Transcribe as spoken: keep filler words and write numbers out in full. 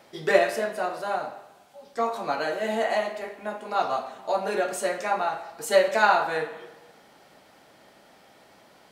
Ibe xem sao ra có không mà đây he he cái nó tôi nào bảo on nơi là xem ca mà xem ca về